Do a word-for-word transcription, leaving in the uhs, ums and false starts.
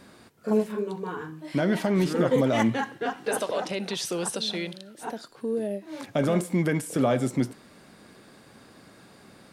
Komm, wir fangen nochmal an. Nein, wir fangen nicht nochmal an. Das ist doch authentisch so, ist doch schön. Ist doch cool. Ansonsten, wenn es zu leise ist, müsst